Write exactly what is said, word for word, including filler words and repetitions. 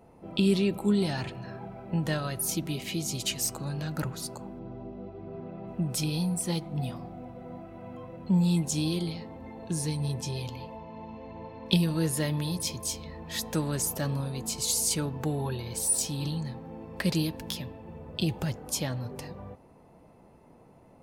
и регулярно давать себе физическую нагрузку. День за днем, неделя за неделей. И вы заметите, что вы становитесь все более сильным, крепким и подтянутым.